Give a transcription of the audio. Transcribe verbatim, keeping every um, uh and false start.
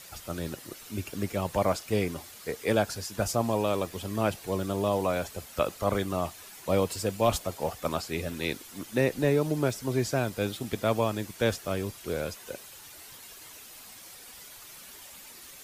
niin mikä on paras keino? Eläksä sitä samalla lailla kuin se naispuolinen laulaja sitä tarinaa, vai oot se sen vastakohtana siihen, niin ne, ne ei ole mun mielestä semmosia sääntöjä, sun pitää vaan niinku testaa juttuja ja sitten